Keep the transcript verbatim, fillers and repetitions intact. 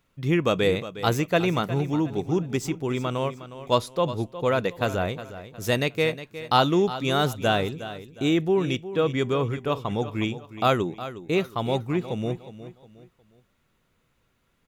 বৃদ্ধিৰ বাবে আজিকালি মানুহবোৰো বহুত বেছি পৰিমাণৰ কষ্ট ভোগ কৰা দেখা যায়, যেনেকে আলু, পিঁয়াজ, দাইল এইবোৰ নিত্য ব্যৱহৃত সামগ্ৰী আৰু এই সামগ্ৰীসমূহ